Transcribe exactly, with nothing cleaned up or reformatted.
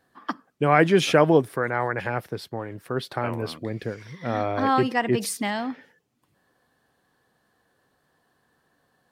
No, I just shoveled for an hour and a half this morning. First time oh, this okay. winter. Uh, oh, it, you got a big snow?